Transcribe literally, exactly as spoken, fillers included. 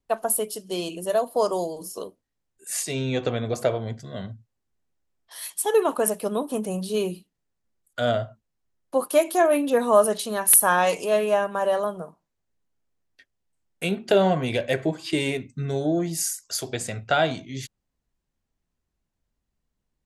capacete deles, era horroroso. Sim, eu também não gostava muito, não. Sabe uma coisa que eu nunca entendi? Ah, Por que que a Ranger Rosa tinha saia e a amarela não? então, amiga, é porque nos Super Sentai